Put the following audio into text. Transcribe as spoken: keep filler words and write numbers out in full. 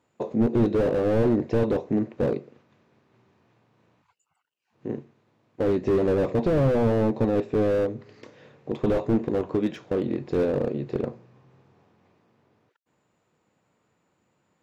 Da l'Inter Dortmund Paris. Hmm. Ouais, il était, on avait affronté hein, quand on avait fait euh, contre Dortmund pendant le Covid, je crois, il était, euh, il était là.